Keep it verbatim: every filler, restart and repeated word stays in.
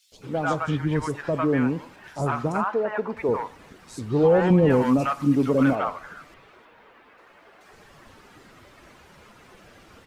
Správa si v živote stabilný a zdá sa, ako by to zlomilo nad tým dobrým mala.